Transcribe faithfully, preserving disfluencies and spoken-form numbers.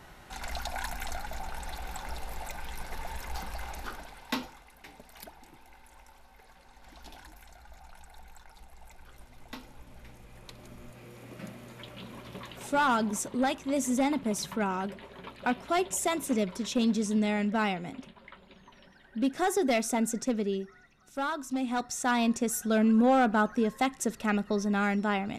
Frogs, like this Xenopus frog, are quite sensitive to changes in their environment. Because of their sensitivity, frogs may help scientists learn more about the effects of chemicals in our environment.